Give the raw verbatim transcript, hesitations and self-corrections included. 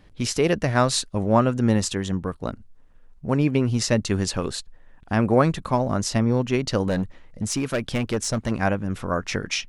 He stayed at the house of one of the ministers in Brooklyn. One evening he said to his host, "I am going to call on Samuel J. Tilden and see if I can't get something out of him for our church.